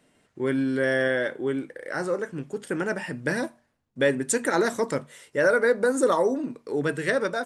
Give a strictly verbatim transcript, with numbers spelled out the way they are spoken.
وال وال عايز اقول لك من كتر ما انا بحبها بقت بتشكل عليها خطر. يعني انا بقيت بنزل اعوم وبتغابى بقى